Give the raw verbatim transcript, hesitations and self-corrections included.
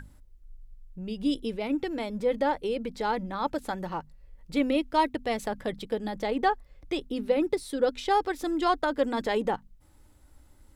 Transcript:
मिगी event manager दा एह् बिचार नापसंद हा जे में घट्ट पैसा खर्च करना चाहिदा ते इवेंट सुरक्षा पर समझौता करना चाहिदा।